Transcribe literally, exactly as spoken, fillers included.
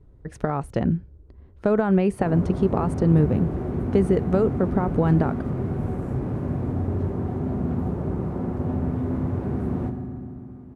works for Austin. Vote on May seventh to keep Austin moving. Visit vote for prop one dot com.